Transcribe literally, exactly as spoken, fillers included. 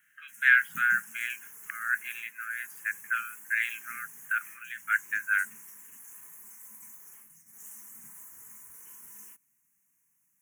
Two pairs were built for Illinois Central Railroad, the only purchaser.